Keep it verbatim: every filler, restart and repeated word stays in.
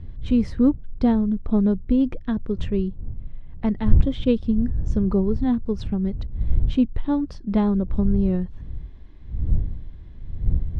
she swooped down upon a big apple tree, and after shaking some golden apples from it, she pounced down upon the earth.